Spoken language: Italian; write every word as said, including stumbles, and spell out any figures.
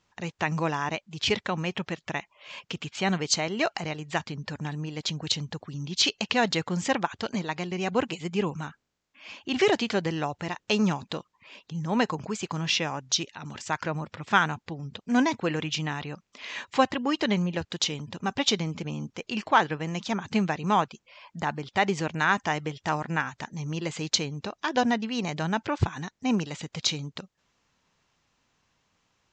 rettangolare di circa un metro per tre che Tiziano Vecellio ha realizzato intorno al millecinquecentoquindici e che oggi è conservato nella Galleria Borghese di Roma. Il vero titolo dell'opera è ignoto. Il nome con cui si conosce oggi, Amor sacro, amor profano, appunto, non è quello originario. Fu attribuito nel milleottocento, ma precedentemente il quadro venne chiamato in vari modi, da Beltà disornata e Beltà ornata nel milleseicento a Donna divina e Donna profana nel millesettecento.